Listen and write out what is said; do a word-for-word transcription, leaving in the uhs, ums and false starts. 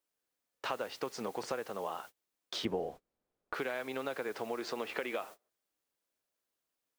ただ一つ残されたのは希望。暗闇の中で灯るその光が